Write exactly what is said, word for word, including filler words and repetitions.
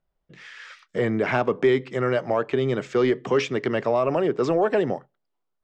and have a big internet marketing and affiliate push, and they can make a lot of money. It doesn't work anymore.